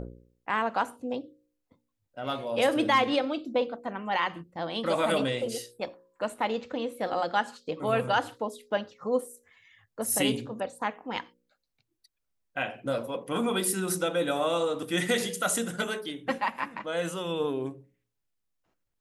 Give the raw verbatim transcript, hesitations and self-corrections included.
Ah, ela gosta também? Ela gosta. Eu me daria muito bem com a tua namorada, então, hein? Provavelmente. Gostaria de conhecê-la. Ela gosta de terror, uhum. gosta de post-punk russo. Gostaria Sim. de conversar com ela. É, não, provavelmente você se dá melhor do que a gente está se dando aqui. Mas o...